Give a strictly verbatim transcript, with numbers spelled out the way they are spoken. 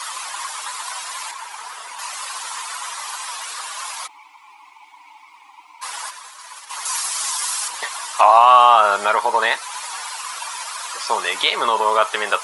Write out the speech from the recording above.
あー、なるほどね。そうね、ゲームの動画って面だと